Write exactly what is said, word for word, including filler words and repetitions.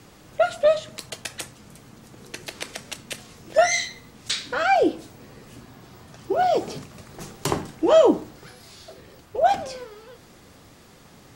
Flush, flush. Flush. Hi. What? Whoa. What?